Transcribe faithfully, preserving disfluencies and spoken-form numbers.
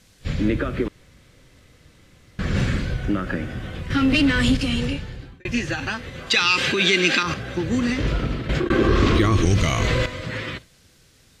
निकाह के ना कहें। हम भी ना ही कहेंगे। बेटी ज़ारा, क्या आपको ये निकाह कबूल है? क्या होगा?